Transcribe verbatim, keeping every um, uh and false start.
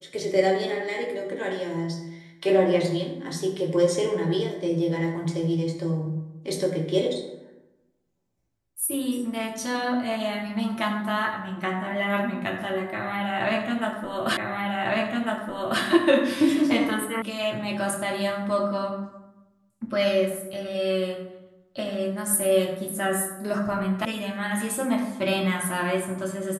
que se te da bien hablar y creo que lo harías, que lo harías bien, así que puede ser una vía de llegar a conseguir esto, esto que quieres. Sí, de hecho, eh, a mí me encanta, me encanta hablar, me encanta la cámara, me encanta todo, cámara, me encanta todo. Entonces, que me costaría un poco, pues, eh, eh, no sé, quizás los comentarios y demás, y eso me frena, ¿sabes? Entonces